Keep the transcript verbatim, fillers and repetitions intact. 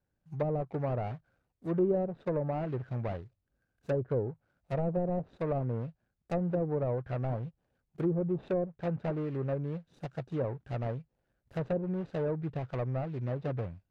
बालाकुमारा उदैयार सल'मा लिरखांबाय, जायखौ राजाराज च'लानि तान्जावुराव थानाय बृहदीश्वर थानसालि लुनायनि साखाथियाव थानाय थासारिनि सायाव बिथा खालामना लिरनाय जादों।